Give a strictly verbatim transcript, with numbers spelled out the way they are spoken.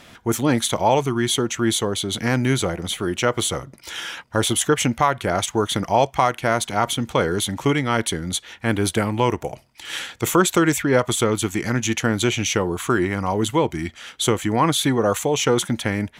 with links to all of the research resources and news items for each episode. Our subscription podcast works in all podcast apps and players, including iTunes, and is downloadable. The first thirty-three episodes of the Energy Transition Show were free and always will be, so if you want to see what our full shows contain,